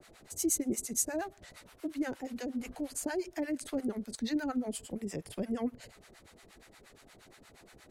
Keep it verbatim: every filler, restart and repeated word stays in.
si c'est nécessaire, ou bien elle donne des conseils à l'aide-soignante, parce que généralement ce sont les aides-soignantes